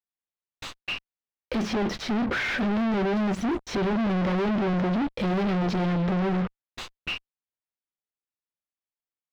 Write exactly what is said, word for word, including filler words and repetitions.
Ekintu kirikushushana enyererezi kiri omu ngaro y'engunguru ey'erangi ya bururu.